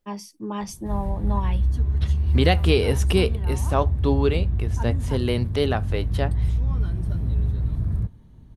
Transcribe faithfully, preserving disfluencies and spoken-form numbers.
más, más no, no hay. Mira que es que está octubre, que está excelente la fecha.